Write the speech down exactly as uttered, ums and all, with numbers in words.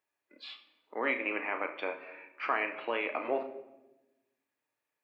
Or you can even have it uh, try and play a multi